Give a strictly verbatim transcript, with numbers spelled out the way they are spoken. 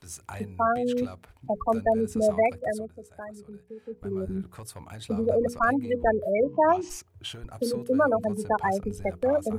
bis ein Beachclub, er kommt dann nicht mehr weg, er muss jetzt rein in die Fotos leben. Kurz vorm Einschlafen. Dieser Elefant wird dann älter, schön absurd, immer noch an dieser alten Kette und